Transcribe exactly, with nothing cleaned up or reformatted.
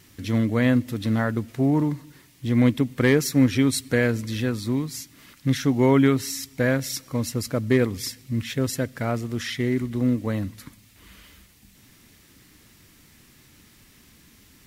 de unguento de nardo puro, de muito preço, ungiu os pés de Jesus, enxugou-lhe os pés com seus cabelos, encheu-se a casa do cheiro do unguento.